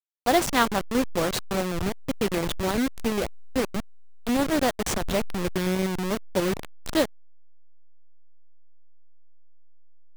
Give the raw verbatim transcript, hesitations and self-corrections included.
Let us now have recourse for a moment to figures one, two, and three, in order that the subject may be more fully understood.